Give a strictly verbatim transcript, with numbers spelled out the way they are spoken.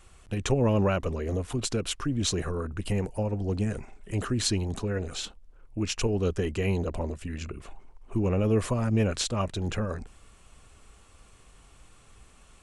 They tore on rapidly, and the footsteps previously heard became audible again, increasing in clearness, which told that they gained upon the fugitive, who in another five minutes stopped and turned.